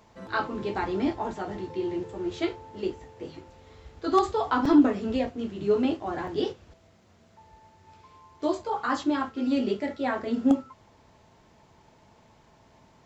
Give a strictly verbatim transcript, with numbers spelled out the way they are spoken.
आप उनके बारे में और ज्यादा डिटेल इंफॉर्मेशन ले सकते हैं। तो दोस्तों अब हम बढ़ेंगे अपनी वीडियो में और आगे। दोस्तों आज मैं आपके लिए लेकर के आ गई हूँ